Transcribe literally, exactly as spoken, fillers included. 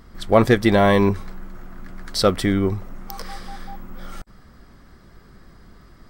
It's one fifty-nine, sub two.